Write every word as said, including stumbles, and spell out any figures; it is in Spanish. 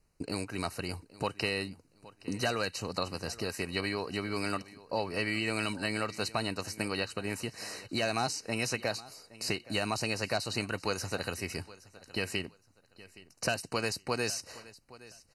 en un clima frío, porque ya lo he hecho otras veces. Quiero decir, yo vivo, yo vivo en el norte, oh, he vivido en el, en el norte de España, entonces tengo ya experiencia. Y además, en ese caso, sí, y además en ese caso siempre puedes hacer ejercicio. Quiero decir, ¿sabes? Puedes, puedes,